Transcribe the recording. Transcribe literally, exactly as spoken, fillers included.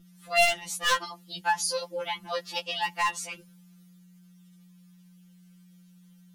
Fue arrestado y pasó una noche en la cárcel.